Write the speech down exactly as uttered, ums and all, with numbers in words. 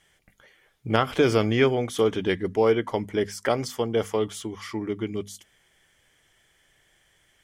Nach der Sanierung sollte der Gebäudekomplex ganz von der Volkshochschule genutzt werden.